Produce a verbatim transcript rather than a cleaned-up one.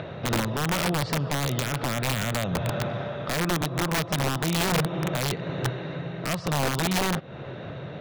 المنظومة أو وسمتها جعلت عليها علامة. قوله بالدرة النضية أي أصل نضية